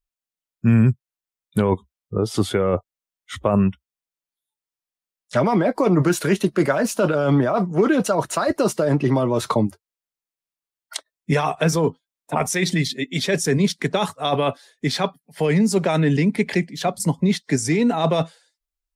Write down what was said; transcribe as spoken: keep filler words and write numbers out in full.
Hm. Ja, das ist ja spannend. Ja, man merkt, du bist richtig begeistert. Ähm, ja, wurde jetzt auch Zeit, dass da endlich mal was kommt. Ja, also tatsächlich, ich hätte es ja nicht gedacht, aber ich habe vorhin sogar einen Link gekriegt. Ich habe es noch nicht gesehen, aber